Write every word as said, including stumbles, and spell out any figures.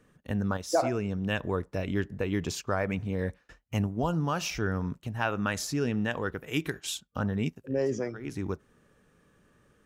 and the mycelium yeah. network that you're that you're describing here. And one mushroom can have a mycelium network of acres underneath it. Amazing. It's crazy. With